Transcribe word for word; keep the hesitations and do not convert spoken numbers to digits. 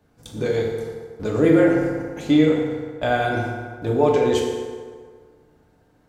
the, the river here, and the water is